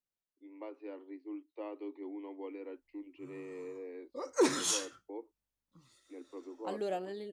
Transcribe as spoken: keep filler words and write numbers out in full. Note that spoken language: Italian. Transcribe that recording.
in base al risultato che uno vuole raggiungere sul proprio corpo, nel proprio corpo. Allora, nelle,